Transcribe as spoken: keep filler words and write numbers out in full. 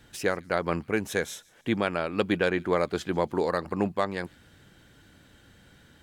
Siar Diamond Princess, di mana lebih dari dua ratus lima puluh orang penumpang yang